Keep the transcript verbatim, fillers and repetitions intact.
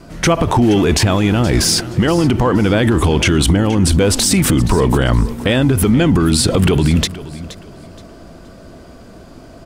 Tropicool Italian Ice, Maryland Department of Agriculture's Maryland's Best Seafood program, and the members of W T.